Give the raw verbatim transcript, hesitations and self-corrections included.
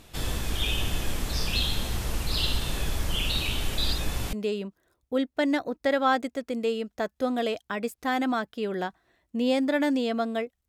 ന്റെയും ഉൽപ്പന്ന ഉത്തരവാദിത്തത്തിന്റെയും തത്വങ്ങളെ അടിസ്ഥാനമാക്കിയുള്ള നിയന്ത്രണ നിയമങ്ങൾ